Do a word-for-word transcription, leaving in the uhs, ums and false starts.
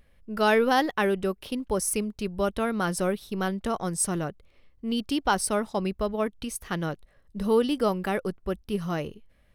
গড়ৱাল আৰু দক্ষিণ পশ্চিম তিব্বতৰ মাজৰ সীমান্ত অঞ্চলত নীতি পাছৰ সমীপৱৰ্তী স্থানত ধৌলিগংগাৰ উৎপত্তি হয়।